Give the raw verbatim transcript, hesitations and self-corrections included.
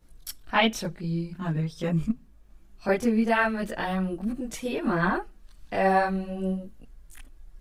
Hi Chucky. Hallöchen. Heute wieder mit einem guten Thema. Ähm,